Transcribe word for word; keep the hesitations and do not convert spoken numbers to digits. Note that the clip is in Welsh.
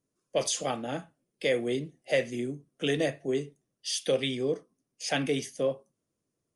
Botswana, Gewyn, Heddiw, Glyn Ebwy, Storïwr, Llangeitho.